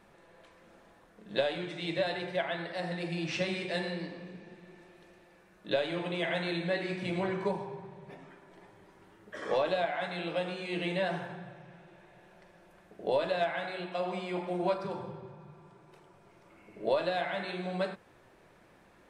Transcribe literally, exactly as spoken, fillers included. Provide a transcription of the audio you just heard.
لا يجدي ذلك عن أهله شيئا، لا يغني عن الملك ملكه ولا عن الغني غناه ولا عن القوي قوته ولا عن الممد